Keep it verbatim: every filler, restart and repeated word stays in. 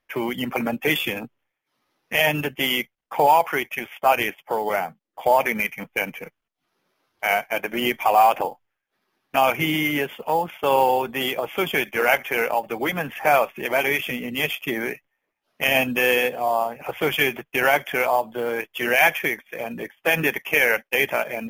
to implementation, and the Cooperative Studies Program Coordinating Center uh, at V Palo Alto. Now, he is also the Associate Director of the Women's Health Evaluation Initiative and uh, uh, Associate Director of the Geriatrics and Extended Care Data and